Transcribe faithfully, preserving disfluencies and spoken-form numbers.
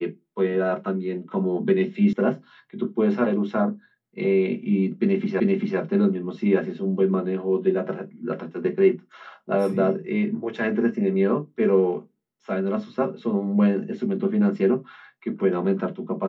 puede dar también como beneficios que tú puedes saber usar eh, y beneficiar, beneficiarte de los mismos si haces un buen manejo de la tarjeta, la tarjeta de crédito. La verdad, Sí, eh, mucha gente les tiene miedo, pero sabiéndolas usar, son un buen instrumento financiero que pueden aumentar tu capacidad